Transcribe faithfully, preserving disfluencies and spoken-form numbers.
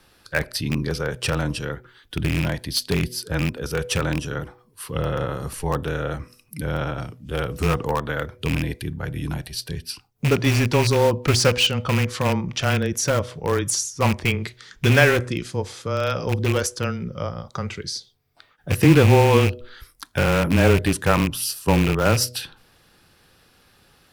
acting as a challenger to the United States and as a challenger f- uh, for the uh, the world order dominated by the United States. But is it also a perception coming from China itself, or it's something, the narrative of uh, of the Western uh, countries? I think the whole uh, narrative comes from the West.